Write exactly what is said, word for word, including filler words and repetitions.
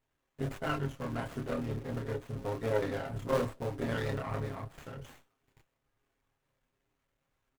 The founders were Macedonian immigrants from Bulgaria, as well as Bulgarian army officers.